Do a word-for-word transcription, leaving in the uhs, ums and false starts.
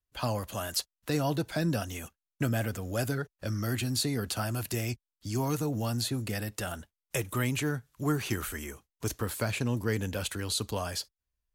Power plants, they all depend on you. No matter the weather, emergency, or time of day, you're the ones who get it done. At Grainger, we're here for you with professional-grade industrial supplies.